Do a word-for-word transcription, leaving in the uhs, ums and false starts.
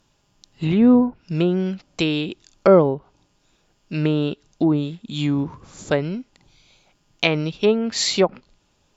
Liu Ming Teh Earl, May Ooi Yu Fen and Heng Siok